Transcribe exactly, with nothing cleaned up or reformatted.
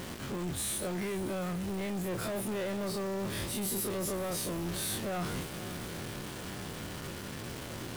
Und dann gehen wir, nehmen wir, kaufen wir immer so Süßes oder sowas und ja.